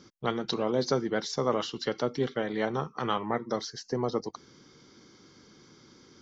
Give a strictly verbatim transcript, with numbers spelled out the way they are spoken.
la naturalesa diversa de la societat israeliana en el marc dels sistemes educatius.